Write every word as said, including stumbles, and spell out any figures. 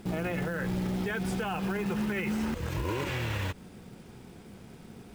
And it hurt. Dead stop, right in the face.